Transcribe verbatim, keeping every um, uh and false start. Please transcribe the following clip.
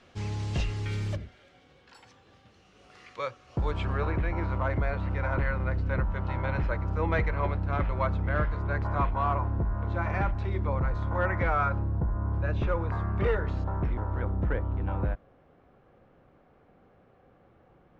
But what you really think is if I manage to get out here in the next ten or fifteen minutes, I can still make it home in time to watch America's Next Top Model, which I have TiVoed, I swear to God. That show is fierce. You're a real prick, you know that?